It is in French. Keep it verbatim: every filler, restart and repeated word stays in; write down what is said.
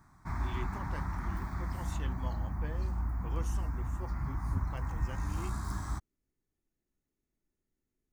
Les tentacules, potentiellement en paire, ressemblent fort peu aux pattes annelées